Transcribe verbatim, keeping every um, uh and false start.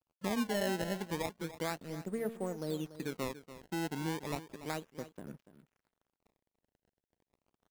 One day, one of the directors brought in three or four ladies to devote to the new electric light system.